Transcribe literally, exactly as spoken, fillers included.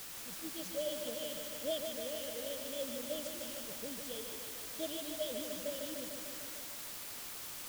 If you just hold your head, watching the light, and let me know you're listening, I appreciate it. But anyway, here's what it is.